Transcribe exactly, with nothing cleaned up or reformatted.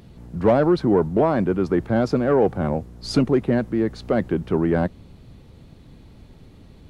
Drivers who are blinded as they pass an aero panel simply can't be expected to react.